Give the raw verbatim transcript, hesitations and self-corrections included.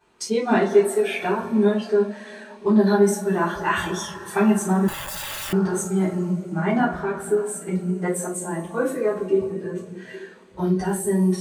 Thema ich jetzt hier starten möchte. Und dann habe ich so gedacht, ach, ich fange jetzt mal mit an, das mir in meiner Praxis in letzter Zeit häufiger begegnet ist. Und das sind